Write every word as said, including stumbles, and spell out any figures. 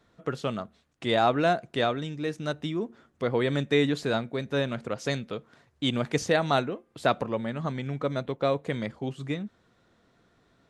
persona que habla, que habla inglés nativo, pues obviamente ellos se dan cuenta de nuestro acento. Y no es que sea malo, o sea, por lo menos a mí nunca me ha tocado que me juzguen